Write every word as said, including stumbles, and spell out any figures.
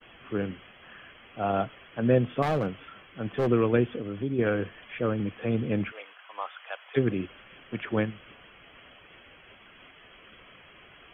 grim. Uh, and then silence until the release of a video showing the team entering Hamas captivity, which went